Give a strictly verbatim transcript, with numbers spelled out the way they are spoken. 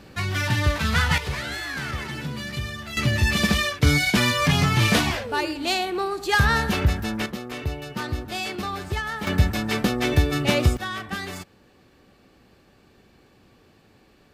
Bailemos ya, cantemos ya esta canción.